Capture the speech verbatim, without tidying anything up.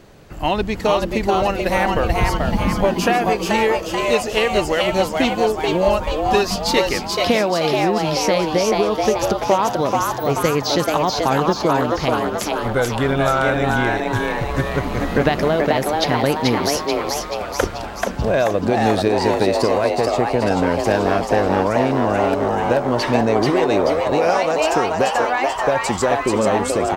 Only because Only people because wanted people the hamburgers. hamburgers. Well, traffic here is everywhere because people want this chicken. Caraway and Rudy say they will fix the problems. They say it's just all part of the growing pains. You better get in line and get it. Rebecca Lopez, Channel eight News. Well, the good news is if they still like that chicken and they're standing out there in the rain, uh, that must mean they really like it. Well, that's true. That, that's exactly what I was thinking.